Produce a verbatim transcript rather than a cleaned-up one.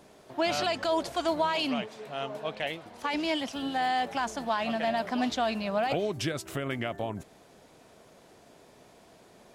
Where um, shall I go for the wine? Right, um, OK. Find me a little uh, glass of wine okay. and then I'll come and join you, all right? Or just filling up on...